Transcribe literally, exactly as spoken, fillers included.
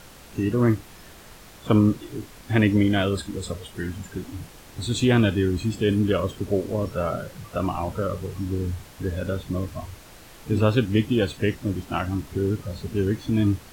Peter, ikke? Som han ikke mener adskiller sig fra spøgelseskrigen. Og så siger han, at det jo i sidste ende bliver også forbrugere, der, der må afgøre, hvor de vil, vil have deres mad fra. Det er så også et vigtigt aspekt, når vi snakker om kødekast, så det er jo ikke sådan en